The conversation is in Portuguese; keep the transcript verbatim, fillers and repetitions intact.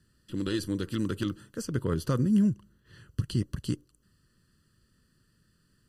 que muda isso, muda aquilo, muda aquilo. Quer saber qual é o resultado? Nenhum. Por quê? Porque